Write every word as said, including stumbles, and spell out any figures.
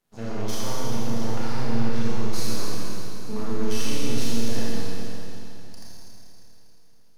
avevano lo scopo di provocare una rivoluzione, una rivoluzione del suo tempo.